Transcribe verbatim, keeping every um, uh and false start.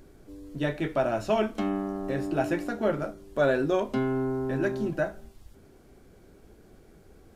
ya que para sol es la sexta cuerda, para el do es la quinta